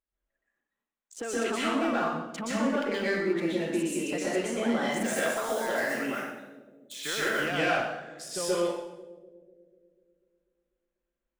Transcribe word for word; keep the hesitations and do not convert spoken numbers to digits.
So So tell me tell me about about tell me tell me about the about the Caribbean Caribbean region region of of B C. You You said said it's it's inland, inland, so so colder. inland. Sure, Sure, yeah. yeah. So So